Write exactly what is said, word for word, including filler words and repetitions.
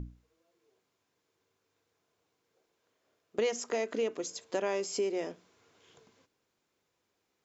брестская крепость вторая серия